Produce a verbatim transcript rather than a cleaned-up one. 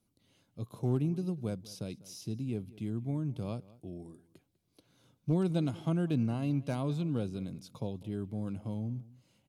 according to the website city of dearborn dot org. More than one hundred nine thousand residents call Dearborn home,